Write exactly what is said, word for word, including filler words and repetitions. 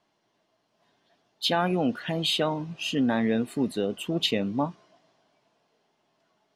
家用开销是男人负责出钱吗？